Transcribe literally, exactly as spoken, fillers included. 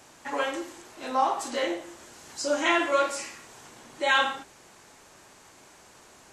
Growing a lot today. So hair growth, they are